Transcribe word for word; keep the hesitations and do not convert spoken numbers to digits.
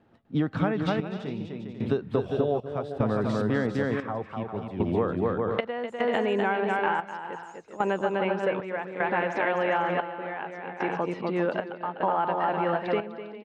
you're kind of changing the, the whole customer experience of how people do work. It is an enormous ask. It's one of the things that we recognized early on. We were asking people to do an awful lot of heavy lifting.